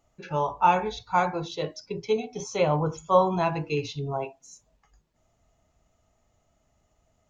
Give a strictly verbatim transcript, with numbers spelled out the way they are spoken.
April, Irish cargo ships continued to sail with full navigation lights.